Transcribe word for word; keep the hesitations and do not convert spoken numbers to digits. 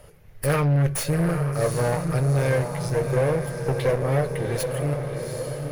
Hermothym, avant Anaxagore, proclama que l'esprit